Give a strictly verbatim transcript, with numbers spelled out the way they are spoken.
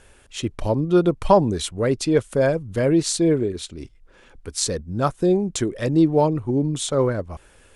She pondered upon this weighty affair very seriously, but said nothing to any one whomsoever.